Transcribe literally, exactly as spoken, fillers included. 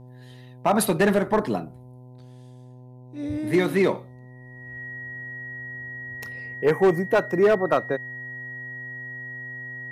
Πάμε στο Denver Portland. Ε... δύο δύο. Έχω δει τα τρία από τα τέσσερα.